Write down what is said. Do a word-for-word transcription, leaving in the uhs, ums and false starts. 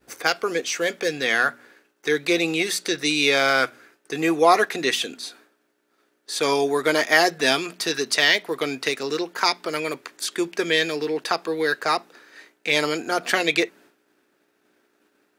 peppermint shrimp in there, they're getting used to the uh, the new water conditions. So we're going to add them to the tank. We're going to take a little cup and I'm going to scoop them in, a little Tupperware cup. And I'm not trying to get